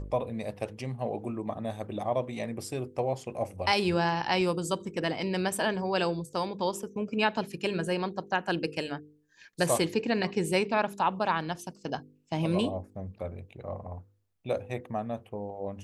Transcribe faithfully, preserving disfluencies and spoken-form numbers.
اضطر اني اترجمها واقول له معناها بالعربي، يعني بصير التواصل افضل. ايوه ايوه بالظبط كده، لان مثلا هو لو مستواه متوسط ممكن يعطل في كلمه زي ما انت بتعطل بكلمه، بس صح. الفكره انك ازاي تعرف تعبر عن نفسك في ده، اه فاهمني؟ اه فهمت عليك. اه اه لا هيك معناته